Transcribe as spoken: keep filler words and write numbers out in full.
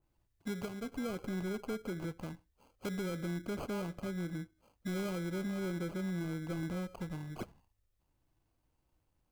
Uganda tiyatungire kwetegeka Edward Mutesa wa kabiri niwe yabaire omwebembezi omunya-Uganda w'okubanza.